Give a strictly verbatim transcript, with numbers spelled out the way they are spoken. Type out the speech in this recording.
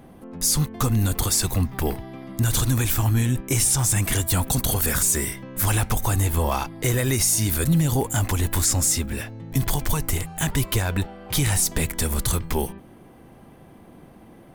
sont comme notre seconde peau. Notre nouvelle formule est sans ingrédients controversés. Voilà pourquoi Nevoa est la lessive numéro un pour les peaux sensibles. Une propreté impeccable qui respecte votre peau.